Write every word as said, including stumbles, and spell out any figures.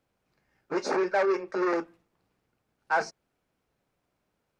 which will now include as